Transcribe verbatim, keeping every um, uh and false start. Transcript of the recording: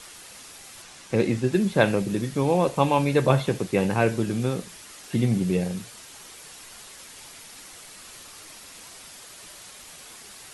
E, izledin mi Çernobil'i bilmiyorum ama tamamıyla başyapıt yani her bölümü film gibi yani.